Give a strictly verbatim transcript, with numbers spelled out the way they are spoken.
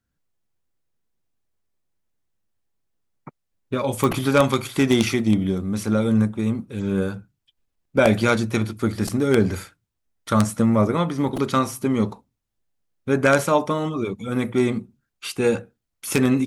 Ya o fakülteden fakülteye değişiyor diye biliyorum. Mesela örnek vereyim. e, belki Hacettepe Tıp Fakültesi'nde öyledir. Çan sistemi vardır ama bizim okulda çan sistemi yok. Ve dersi alttan alma da yok. Örnek vereyim işte senenin